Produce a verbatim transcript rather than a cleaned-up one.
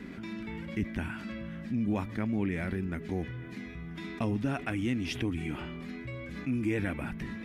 Eta guakamolearen dako. Hau da haien historioa. Gera bat.